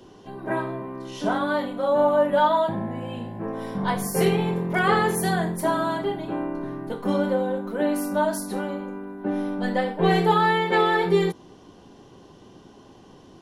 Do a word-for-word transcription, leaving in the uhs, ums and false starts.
Shining all on me, I see the present underneath the good old Christmas tree, and I wait all night.